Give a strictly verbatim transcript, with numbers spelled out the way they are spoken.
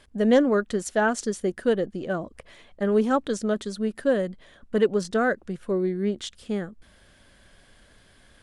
The men worked as fast as they could at the elk, and we helped as much as we could, but it was dark before we reached camp.